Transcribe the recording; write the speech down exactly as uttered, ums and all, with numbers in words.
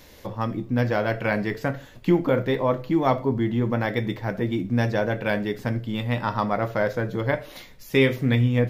तो हम इतना ज़्यादा ट्रांजैक्शन क्यों करते और क्यों आपको वीडियो बना के दिखाते कि इतना ज़्यादा ट्रांजैक्शन किए हैं, हमारा पैसा जो है सेफ नहीं है।